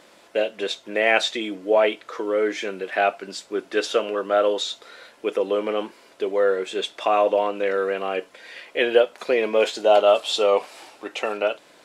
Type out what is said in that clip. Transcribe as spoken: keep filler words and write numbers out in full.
that just nasty white corrosion that happens with dissimilar metals with aluminum, to where it was just piled on there, and I ended up cleaning most of that up, so returned that